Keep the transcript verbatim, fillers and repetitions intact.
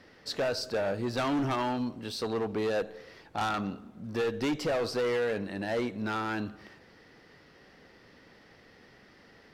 Discussed uh, his own home just a little bit. Um, the details there in, in eight and nine